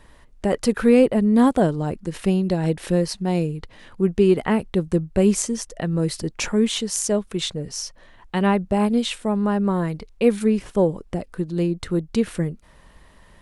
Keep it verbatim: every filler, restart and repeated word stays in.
that to create another like the fiend I had first made would be an act of the basest and most atrocious selfishness, and I banished from my mind every thought that could lead to a different